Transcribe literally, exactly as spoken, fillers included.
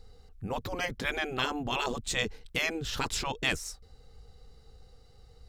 নতুন এই ট্রেনের নাম বলা হচ্ছে এন সাতশো এস।